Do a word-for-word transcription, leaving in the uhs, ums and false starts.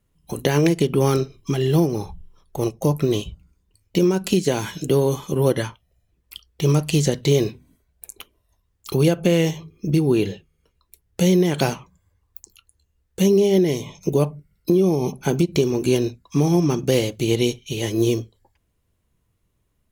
Odange ki dwon malongo kun kok ni tye ma kica do rwoda, tye ma kica tin, wiya pe bim wil, pe ineka, pe ingene gwok nyo abitimo gin mo maber piri i anyim.